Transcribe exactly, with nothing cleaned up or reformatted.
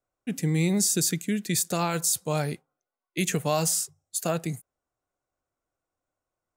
Security means the security starts by each of us starting